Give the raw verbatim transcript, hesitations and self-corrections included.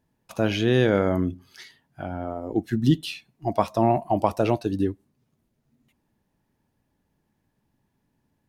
partager euh, euh, au public en, partant, en partageant tes vidéos?